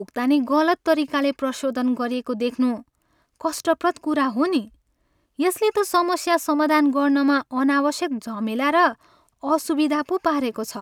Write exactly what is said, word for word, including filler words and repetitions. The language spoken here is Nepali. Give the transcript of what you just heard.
भुक्तानी गलत तरिकाले प्रशोधन गरिएको देख्नु कष्टप्रद कुरा हो नि। यसले त समस्या समाधान गर्नमा अनावश्यक झमेला र असुविधा पो पारेको छ।